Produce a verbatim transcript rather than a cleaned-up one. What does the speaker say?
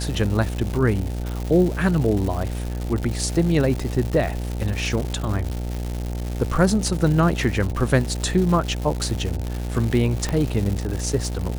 oxygen left to breathe, all animal life would be stimulated to death in a short time. The presence of the nitrogen prevents too much oxygen from being taken into the system